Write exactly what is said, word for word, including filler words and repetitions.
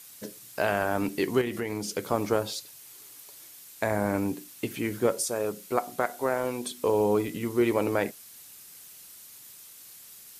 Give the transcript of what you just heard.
um, it really brings a contrast. And if you've got, say, a black background, or you really want to make